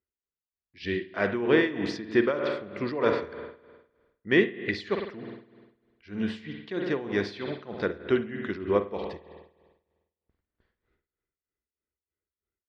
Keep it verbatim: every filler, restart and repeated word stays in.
J'ai adoré où ces Thébates font toujours l'affaire. Mais, et surtout, je ne suis qu'interrogation quant à la tenue que je dois porter.